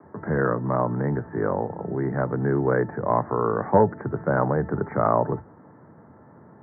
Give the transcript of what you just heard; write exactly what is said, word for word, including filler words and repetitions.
repair of myelomeningocele, we have a new way to offer hope to the family, to the child with